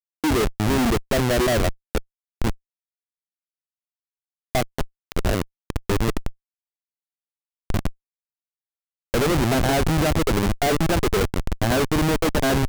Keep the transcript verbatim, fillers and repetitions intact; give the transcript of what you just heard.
yerler var. Ben Erzincan'da da bulundum. Erzincan'da da bulundum. Her durum yaparken